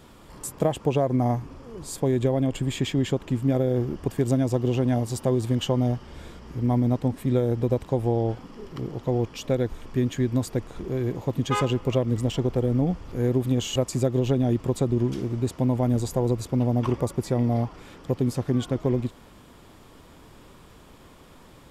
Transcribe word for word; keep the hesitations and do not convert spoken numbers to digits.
Straż Pożarna swoje działania, oczywiście siły i środki w miarę potwierdzenia zagrożenia zostały zwiększone. Mamy na tą chwilę dodatkowo około czterech pięciu jednostek ochotniczych straży pożarnych z naszego terenu. Również z racji zagrożenia i procedur dysponowania została zadysponowana grupa specjalna ratownictwa chemiczno-ekologicznego.